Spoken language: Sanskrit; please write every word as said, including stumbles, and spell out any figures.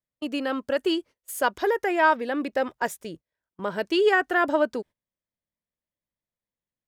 दिनं प्रति सफलतया विलम्बितम् अस्ति, महती यात्रा भवतु।